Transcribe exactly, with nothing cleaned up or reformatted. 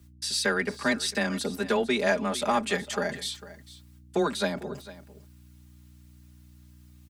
necessary to print stems of the Dolby Atmos object tracks. For example,